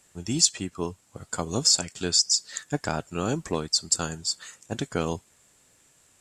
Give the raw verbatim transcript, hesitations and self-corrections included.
These people were a couple of cyclists, a gardener employed sometimes, and a girl.